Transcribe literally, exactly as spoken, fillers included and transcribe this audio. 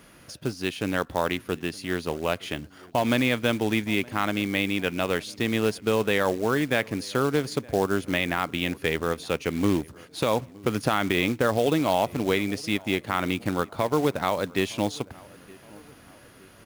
position their party for this year's election. While many of them believe the economy may need another stimulus bill, they are worried that conservative supporters may not be in favor of such a move. So, for the time being, they're holding off and waiting to see if the economy can recover without additional support.